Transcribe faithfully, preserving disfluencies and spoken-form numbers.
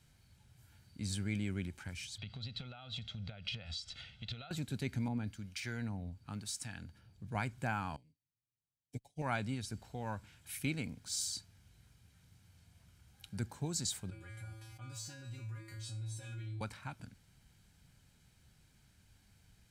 is really, really precious because it allows you to digest. It allows you to take a moment to journal, understand, write down the core ideas, the core feelings, the causes for the breakup, understand the deal breakers, understand really what happened.